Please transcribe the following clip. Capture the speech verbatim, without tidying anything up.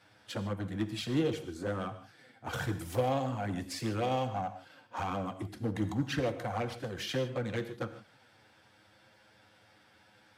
שמה וגיליתי שיש, וזה החדווה, היצירה, ההתמוגגות של הקהל שאתה יושב בה, אני ראיתי אותה.